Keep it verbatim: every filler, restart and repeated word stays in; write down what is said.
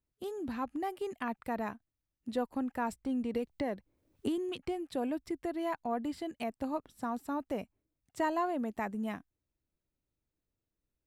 ᱤᱧ ᱵᱷᱟᱵᱽᱱᱟ ᱜᱤᱧ ᱟᱴᱠᱟᱨᱟ ᱡᱚᱠᱷᱚᱱ ᱠᱟᱥᱴᱤᱝ ᱰᱤᱨᱮᱠᱴᱚᱨ ᱤᱧ ᱢᱤᱫᱴᱟᱝ ᱪᱚᱞᱚᱛ ᱪᱤᱛᱟᱹᱨ ᱨᱮᱭᱟᱜ ᱚᱰᱤᱥᱚᱱ ᱮᱛᱚᱦᱚᱵ ᱥᱟᱶ ᱥᱟᱶᱛᱮ ᱪᱟᱞᱟᱣᱮ ᱢᱮᱛᱟᱫᱤᱧᱟ ᱾